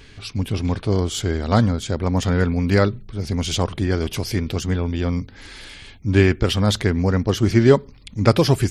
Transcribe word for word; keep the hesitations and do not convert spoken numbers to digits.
Muchos muertos eh, al año. Si hablamos a nivel mundial, pues decimos esa horquilla de ochocientos mil a un millón de personas que mueren por suicidio. Datos oficiales